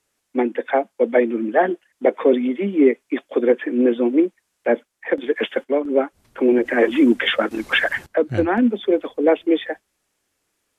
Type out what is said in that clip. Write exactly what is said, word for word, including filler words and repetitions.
منطقه و بین الملل به کارگیری این قدرت نظامی در حفظ استقلال و تمامیت ارضی او کشور می باشه. بنابراین به صورت خلاص میشه